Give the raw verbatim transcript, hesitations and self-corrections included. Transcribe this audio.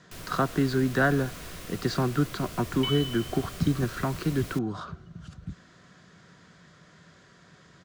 trapézoïdale était sans doute entourée de courtines flanquées de tours.